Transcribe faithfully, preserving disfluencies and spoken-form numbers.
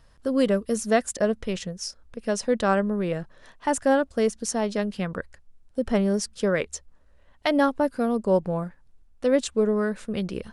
The widow is vexed out of patience because her daughter Maria has got a place beside young Cambric, the penniless curate, and not by Colonel Goldmore, the rich widower from India.